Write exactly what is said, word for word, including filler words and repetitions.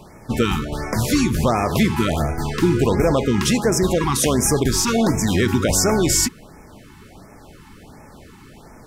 Viva a Vida, um programa com dicas e informações sobre saúde, educação e ciência.